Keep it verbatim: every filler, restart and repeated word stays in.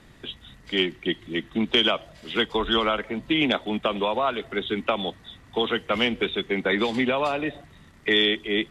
que, que, que Untela recorrió la Argentina juntando avales, presentamos correctamente setenta y dos mil avales, eh, eh,